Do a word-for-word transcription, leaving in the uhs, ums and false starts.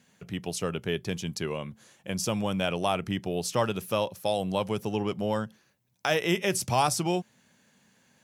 people started to pay attention to him, and someone that a lot of people started to fell, fall in love with a little bit more. I, it's possible.